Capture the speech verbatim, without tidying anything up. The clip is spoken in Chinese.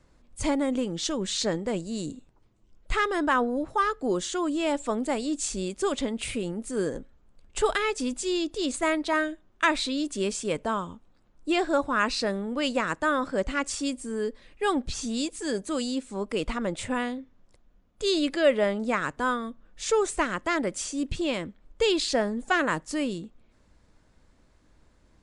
才能领受神的义。他们把无花果树叶缝在一起做成裙子。出埃及记第三章二十一节写道，耶和华神为亚当和他妻子用皮子做衣服给他们穿。第一个人亚当受撒旦的欺骗，对神犯了罪。